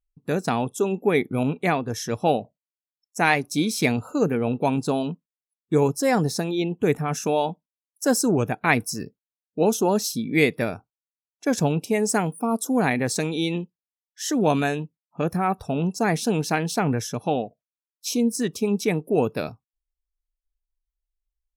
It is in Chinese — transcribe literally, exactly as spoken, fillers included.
得着尊贵荣耀的时候，在极显赫的荣光中，有这样的声音对他说：这是我的爱子，我所喜悦的。这从天上发出来的声音，是我们和他同在圣山上的时候亲自听见过的。